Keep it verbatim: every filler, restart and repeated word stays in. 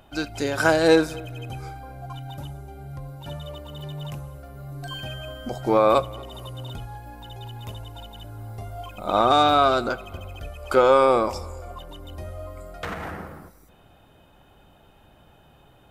de tes rêves. Pourquoi? Ah, d'accord.